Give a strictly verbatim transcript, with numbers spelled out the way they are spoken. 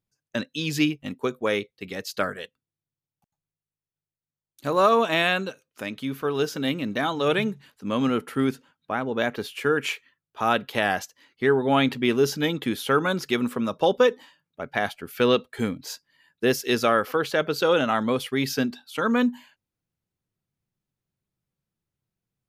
an easy and quick way to get started. Hello, and thank you for listening and downloading the Moment of Truth Bible Baptist Church podcast. Here we're going to be listening to sermons given from the pulpit by Pastor Philip Kuntz. This is our first episode and our most recent sermon.